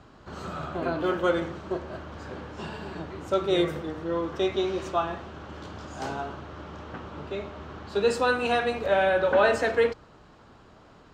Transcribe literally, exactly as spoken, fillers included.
Don't worry. It's okay, if, if you're taking, it's fine. Uh, okay, so this one we having uh, the oil separate.